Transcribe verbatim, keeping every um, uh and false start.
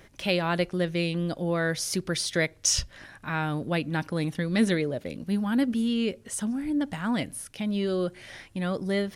chaotic living or super strict uh, white knuckling through misery living. We want to be somewhere in the balance. Can you, you know, live